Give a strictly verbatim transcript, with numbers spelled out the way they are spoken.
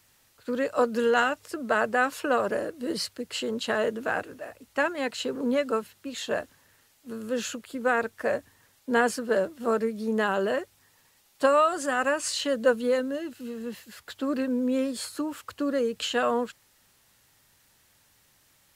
który od lat bada florę wyspy księcia Edwarda. I tam jak się u niego wpisze w wyszukiwarkę nazwę w oryginale, to zaraz się dowiemy, w, w którym miejscu, w której książce